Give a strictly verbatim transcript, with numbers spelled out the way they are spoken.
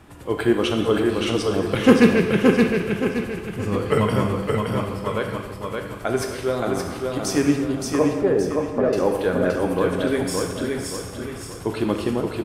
Okay, wahrscheinlich, weil ich verschossen habe. So, ich mach mal, ich mach mal das mal weg, mach das mal weg. Alles klar, alles klar. Gibt's hier nicht, gibt's hier nicht, gibt's hier nicht auf der Map, läuft links, läuft links. Okay, markier mal, okay.